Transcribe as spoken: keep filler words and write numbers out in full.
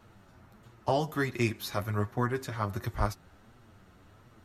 All great apes have been reported to have the capacity